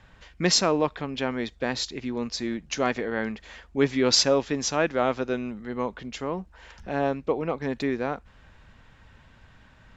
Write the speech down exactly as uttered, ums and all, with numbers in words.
Missile lock-on jammer is best if you want to drive it around with yourself inside rather than remote control, um, but we're not going to do that.